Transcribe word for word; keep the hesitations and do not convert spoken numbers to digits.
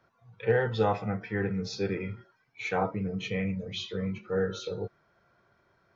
Arabs often appeared in the city, shopping and chanting their strange prayers several times.